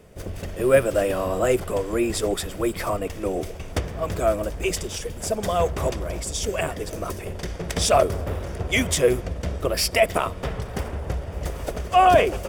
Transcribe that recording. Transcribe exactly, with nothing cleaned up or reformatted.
Whoever they are, they've got resources we can't ignore. I'm going on a business trip with some of my old comrades to sort out this muppet. So, you two gotta step up. Oi!